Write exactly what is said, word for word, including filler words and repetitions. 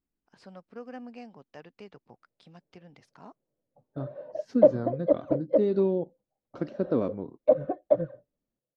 そのプログラム言語ってある程度こう決まってるんですか？あ、そうですね。なんかある程度書き方はもう